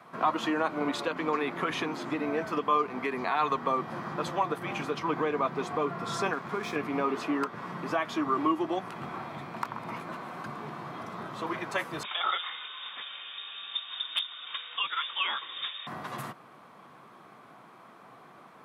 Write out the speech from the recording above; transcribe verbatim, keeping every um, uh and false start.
Obviously, you're not going to be stepping on any cushions getting into the boat and getting out of the boat. That's one of the features that's really great about this boat. The center cushion, if you notice here, is actually removable. So we can take this